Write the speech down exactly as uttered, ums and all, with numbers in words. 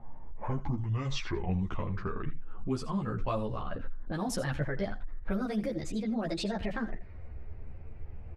Hypermnestra, on the contrary, was honored while alive, and also after her death, for loving goodness even more than she loved her father.